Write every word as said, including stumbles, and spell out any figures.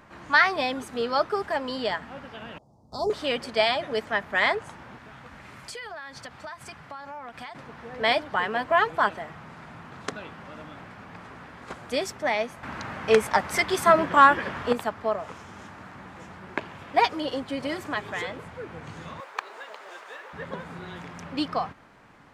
My name is Miwako Kamiya. I'm here today with my friends to launch the plastic bottle rocket made by my grandfather. This place is at Tsukisamu Park in Sapporo. Let me introduce my friends. Riko.